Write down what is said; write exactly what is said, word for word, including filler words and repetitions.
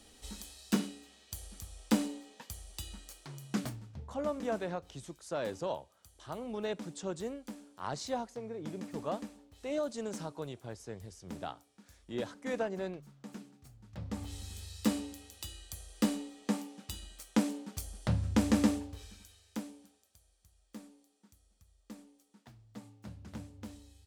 컬럼비아 대학 기숙사에서 방문에 붙여진 아시아 학생들의 이름표가 떼어지는 사건이 발생했습니다. 이 학교에 다니는